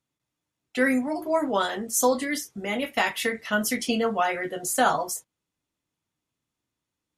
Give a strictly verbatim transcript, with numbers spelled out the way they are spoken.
During World War One, soldiers manufactured concertina wire themselves.